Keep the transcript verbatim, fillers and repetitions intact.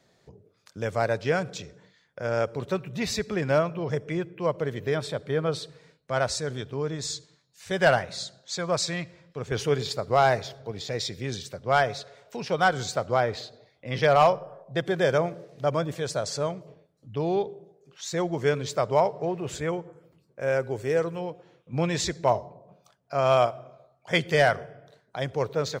levar adiante, uh, portanto, disciplinando, repito, a Previdência apenas para servidores federais. Sendo assim, professores estaduais, policiais civis estaduais, funcionários estaduais em geral, dependerão da manifestação do seu governo estadual ou do seu eh, governo municipal. Uh, reitero a importância